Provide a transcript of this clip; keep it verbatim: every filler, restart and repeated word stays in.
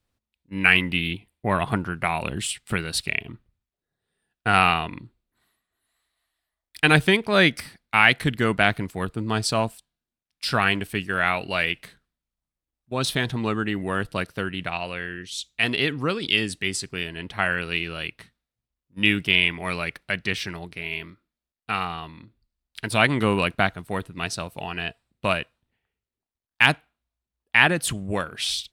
ninety or one hundred dollars for this game. Um, and I think, like, I could go back and forth with myself trying to figure out, like, was Phantom Liberty worth, like, thirty dollars? And it really is basically an entirely, like, new game or, like, additional game. Um, and so I can go, like, back and forth with myself on it. But at at its worst,